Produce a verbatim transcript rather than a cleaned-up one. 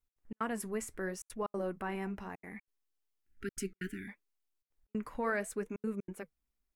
not as whispers swallowed by empire, but together, in chorus with movements